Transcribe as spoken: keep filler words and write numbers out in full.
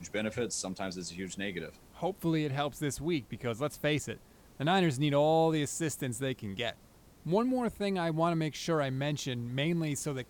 benefits, sometimes it's a huge negative. Hopefully it helps this week because, let's face it, the Niners need all the assistance they can get. One more thing I want to make sure I mention, mainly so that